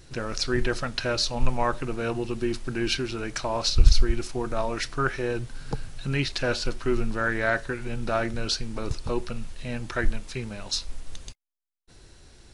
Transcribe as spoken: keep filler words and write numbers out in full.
There are three different tests on the market available to beef producers at a cost of three to four dollars per head, and these tests have proven very accurate in diagnosing both open and pregnant females.